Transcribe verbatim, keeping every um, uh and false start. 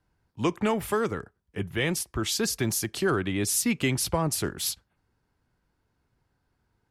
Look no further. Advanced Persistent Security is seeking sponsors.